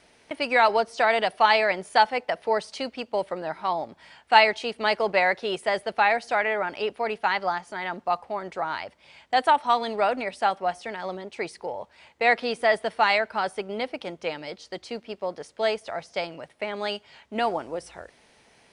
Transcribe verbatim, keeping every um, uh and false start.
To figure out what started a fire in Suffolk that forced two people from their home. Fire Chief Michael Barraquis says the fire started around eight forty-five last night on Buckhorn Drive. That's off Holland Road near Southwestern Elementary School. Barraquis says the fire caused significant damage. The two people displaced are staying with family. No one was hurt.